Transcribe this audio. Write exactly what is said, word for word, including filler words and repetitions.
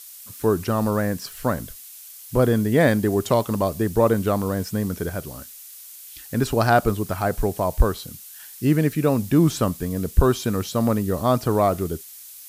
for Ja Morant's friend. But in the end, they were talking about, they brought in Ja Morant's name into the headline. And this is what happens with a high profile person. Even if you don't do something and the person or someone in your entourage or the